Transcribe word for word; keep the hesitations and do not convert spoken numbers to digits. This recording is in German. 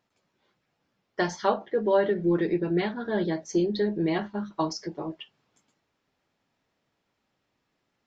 Das Hauptgebäude wurde über mehrere Jahrzehnte mehrfach ausgebaut.